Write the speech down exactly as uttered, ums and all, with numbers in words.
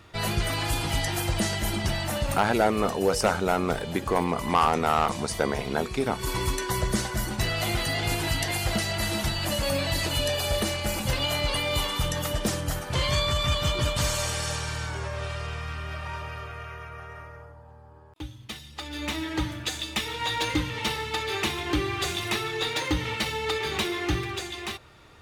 أهلا وسهلا بكم معنا مستمعينا الكرام.